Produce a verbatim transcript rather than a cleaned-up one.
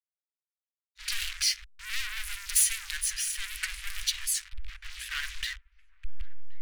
Date. All living descendants of Seneca villages have been found.